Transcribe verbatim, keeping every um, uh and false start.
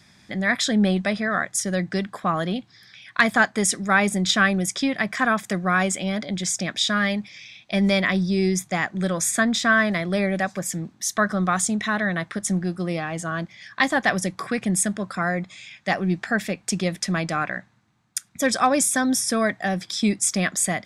and they're actually made by Hero Arts, so they're good quality. I thought this Rise and Shine was cute. I cut off the Rise and and just stamped Shine, and then I used that little sunshine. I layered it up with some sparkle embossing powder, and I put some googly eyes on. I thought that was a quick and simple card that would be perfect to give to my daughter. So there's always some sort of cute stamp set